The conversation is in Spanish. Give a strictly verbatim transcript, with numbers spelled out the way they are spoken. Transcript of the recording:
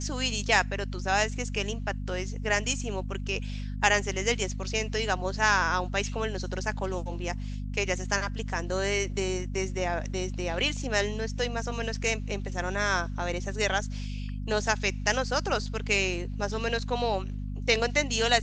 subir y ya, pero tú sabes que es que el impacto es grandísimo porque aranceles del diez por ciento, digamos, a, a un país como el nosotros, a Colombia, que ya se están aplicando de, de, desde, desde abril, si mal no estoy, más o menos que empezaron a, a ver esas guerras, nos afecta a nosotros, porque más o menos como tengo entendido, la